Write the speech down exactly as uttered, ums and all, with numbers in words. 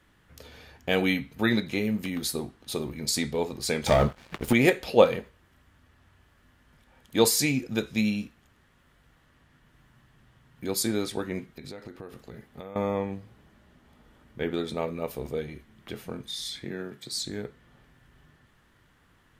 And we bring the game view so, so that we can see both at the same time. If we hit play, you'll see that the you'll see that it's working exactly perfectly. Um, maybe there's not enough of a difference here to see it.